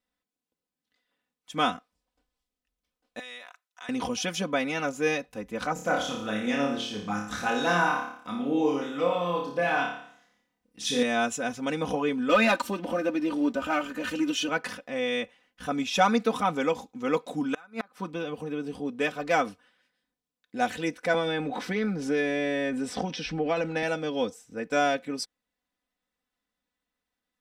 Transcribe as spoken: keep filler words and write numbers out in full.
תשמע, אני חושב שבעניין הזה, אתה התייחסת עכשיו לעניין הזה שבהתחלה אמרו, לא, אתה יודע, שהסמנים האחוריים לא יעקפו את מכונית הבטיחות, אחר כך החליטו שרק אה, חמישה מתוכם ולא, ולא כולם יעקפו את מכונית הבטיחות. דרך אגב, להחליט כמה מהם מוקפים זה, זה זכות ששמורה למנהל המרוץ. זה הייתה כאילו...